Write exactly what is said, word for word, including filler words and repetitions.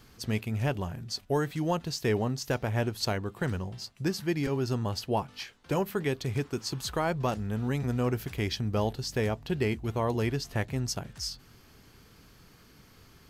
It's making headlines, or if you want to stay one step ahead of cybercriminals, this video is a must-watch. Don't forget to hit that subscribe button and ring the notification bell to stay up to date with our latest tech insights.